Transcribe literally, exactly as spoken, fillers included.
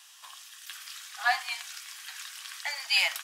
غادي ندير